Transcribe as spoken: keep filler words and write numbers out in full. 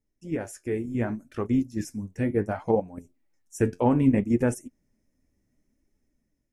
scias, ke iam troviĝis multege da homoj, sed oni ne vidas ilin.